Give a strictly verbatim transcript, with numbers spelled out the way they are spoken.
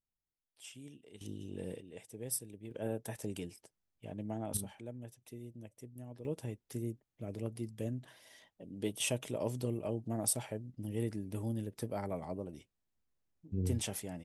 تشيل ال... الاحتباس اللي بيبقى تحت الجلد. يعني بمعنى مم. أصح لما تبتدي إنك تبني عضلات، هيبتدي العضلات دي تبان بشكل أفضل، أو بمعنى أصح من غير الدهون اللي بتبقى على العضلة دي مم. تنشف يعني.